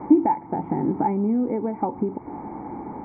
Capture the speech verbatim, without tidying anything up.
feedback sessions. I knew it would help people.